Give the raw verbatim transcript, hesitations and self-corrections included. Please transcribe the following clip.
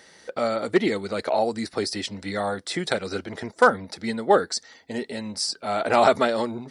uh, a video with like all of these PlayStation V R two titles that have been confirmed to be in the works, and it, and uh, and I'll have my own